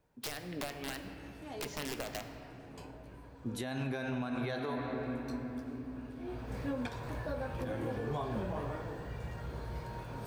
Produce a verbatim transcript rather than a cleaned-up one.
जन गण मन किसने लिखा था? जन गण मन या तो